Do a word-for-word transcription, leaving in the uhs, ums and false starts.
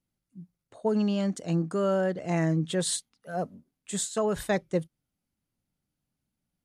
poignant and good and just uh, just so effective.